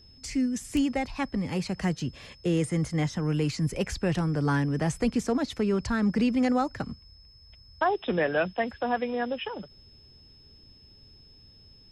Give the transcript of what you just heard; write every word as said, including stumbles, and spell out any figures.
to see that happen. Aisha Kaji is international relations expert on the line with us. Thank you so much for your time. Good evening and welcome. Hi, Jamila. Thanks for having me on the show.